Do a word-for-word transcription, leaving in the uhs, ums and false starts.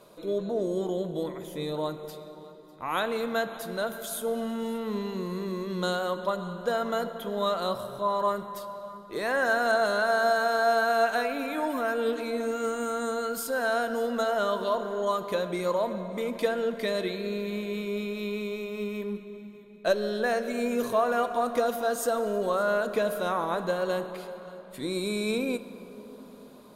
القبور بعثرت علمت نفس ما قدمت وأخرت يا أيها الإنسان ما غرك بربك الكريم الذي خلقك فسواك فعدلك في